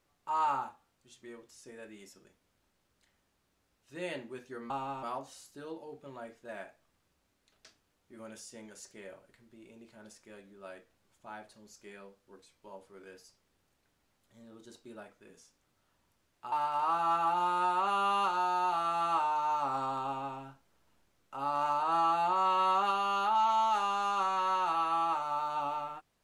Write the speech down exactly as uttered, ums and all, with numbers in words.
ah, you should be able to say that easily. Then with your mouth still open like that, you're going to sing a scale. It can be any kind of scale you like. Five-tone scale works well for this. And it will just be like this. Ah, ah, ah.